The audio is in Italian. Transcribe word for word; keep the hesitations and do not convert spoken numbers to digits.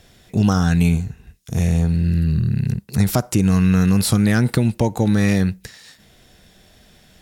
umani. Ehm, infatti non, non so neanche un po' come